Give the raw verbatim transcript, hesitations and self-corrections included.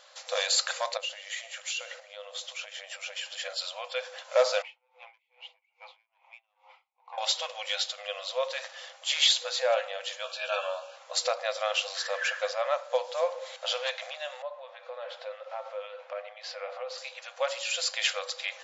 To jest kwota sześćdziesiąt trzy miliony sto sześćdziesiąt sześć tysięcy złotych. Razem około sto dwadzieścia milionów złotych. Dziś specjalnie o dziewiątej rano ostatnia transza została przekazana po to, żeby gminy mogły wykonać ten apel pani minister Rafalskiej i wypłacić wszystkie środki